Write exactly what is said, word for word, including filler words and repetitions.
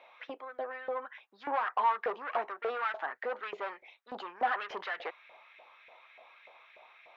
people in the room, you are all good. You are the way you are for a good reason. You do not need to judge yourself.